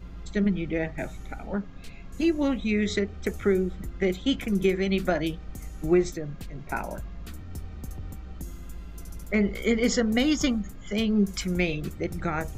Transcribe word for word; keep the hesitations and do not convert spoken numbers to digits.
and you don't have power, he will use it to prove that he can give anybody wisdom and power. And it is an amazing thing to me that God